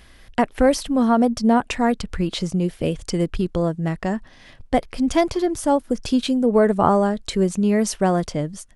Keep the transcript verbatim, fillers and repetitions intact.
At first, Muhammad did not try to preach his new faith to the people of Mecca, but contented himself with teaching the word of Allah to his nearest relatives,